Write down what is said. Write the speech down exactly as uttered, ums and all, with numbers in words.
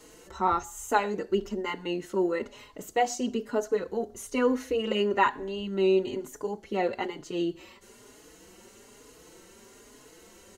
past so that we can then move forward, especially because we're all still feeling that new moon in Scorpio energy.